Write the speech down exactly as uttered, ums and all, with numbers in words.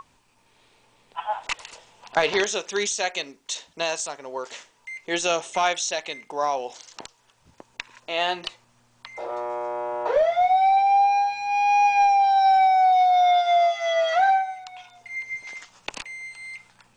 Alright, here's a three second... Nah, that's not going to work. Here's a five second growl. And...